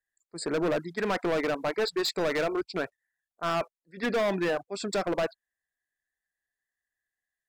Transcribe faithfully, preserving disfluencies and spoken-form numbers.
qo'ysalar bo'ladi. yigirma kilogramm bagaj, besh kilogramm ruchnoy. Video davomida ham qo'shimcha qilib aytib